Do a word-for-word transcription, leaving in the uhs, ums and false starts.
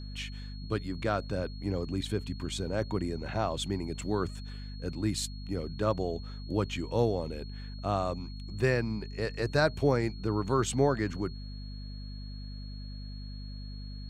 but you've got that, you know, at least fifty percent equity in the house, meaning it's worth at least, you know, double what you owe on it, um, then at, at that point, the reverse mortgage would